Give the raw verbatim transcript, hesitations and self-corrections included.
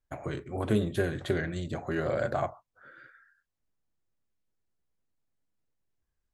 会我对你这这个人的意见会越来越大。